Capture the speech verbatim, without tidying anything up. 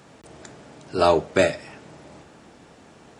流病